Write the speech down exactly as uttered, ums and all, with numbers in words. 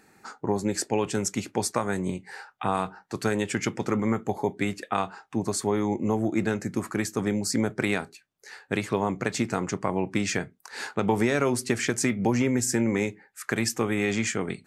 rôznych spoločenských postavení. A toto je niečo, čo potrebujeme pochopiť a túto svoju novú identitu v Kristovi musíme prijať. Rýchlo vám prečítam, čo Pavol píše. Lebo vierou ste všetci Božími synmi v Kristovi Ježišovi.